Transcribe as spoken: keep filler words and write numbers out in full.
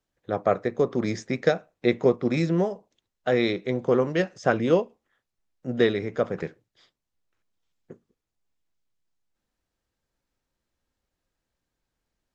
La parte ecoturística, ecoturismo eh, en Colombia salió del eje cafetero.